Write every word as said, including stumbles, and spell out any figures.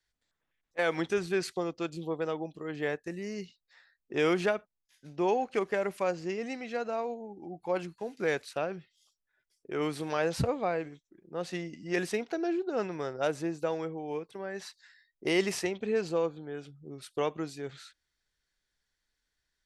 É, muitas vezes quando eu tô desenvolvendo algum projeto, ele eu já dou o que eu quero fazer, ele me já dá o, o código completo, sabe? Eu uso mais essa vibe. Nossa, e, e ele sempre tá me ajudando, mano. Às vezes dá um erro ou outro, mas ele sempre resolve mesmo os próprios erros.